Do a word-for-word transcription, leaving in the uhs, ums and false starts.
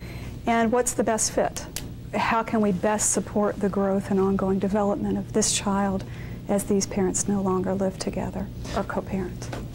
And what's the best fit? How can we best support the growth and ongoing development of this child as these parents no longer live together or co-parent?